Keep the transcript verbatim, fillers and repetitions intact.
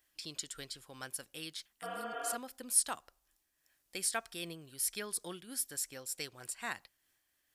eighteen to twenty-four months of age, and then some of them stop. They stop gaining new skills or lose the skills they once had.